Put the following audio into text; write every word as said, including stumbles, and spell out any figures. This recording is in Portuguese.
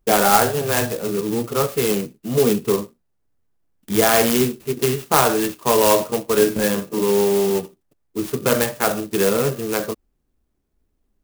garagem, né? Lucram assim, muito. E aí, o que, que eles fazem? Eles colocam, por exemplo, os supermercados grandes, né?